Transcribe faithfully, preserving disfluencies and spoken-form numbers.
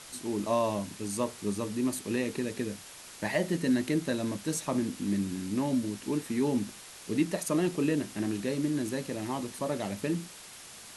مسؤول، اه بالظبط بالظبط، دي مسؤولية كده كده. فحتة انك انت لما بتصحى من من النوم وتقول في يوم، ودي بتحصل لنا كلنا، انا مش جاي مني اذاكر، انا هقعد اتفرج على فيلم.